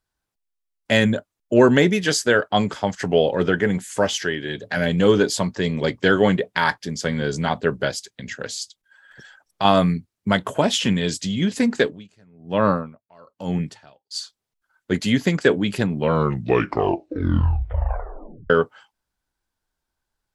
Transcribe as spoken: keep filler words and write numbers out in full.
and or maybe just they're uncomfortable or they're getting frustrated, and I know that something like they're going to act in something that is not their best interest. Um, my question is, do you think that we can learn our own tells? Like, do you think that we can learn like our own?